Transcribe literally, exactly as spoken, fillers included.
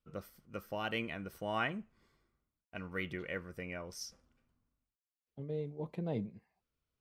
the the fighting and the flying, and redo everything else. I mean, what can they?